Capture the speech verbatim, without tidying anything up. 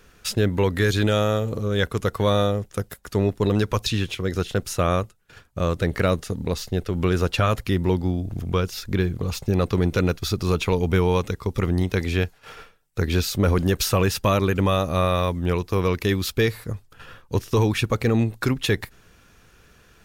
Vlastně blogeřina jako taková, tak k tomu podle mě patří, že člověk začne psát. Tenkrát vlastně to byly začátky blogů vůbec, kdy vlastně na tom internetu se to začalo objevovat jako první, takže, takže jsme hodně psali s pár lidma a mělo to velký úspěch. Od toho už je pak jenom krůček.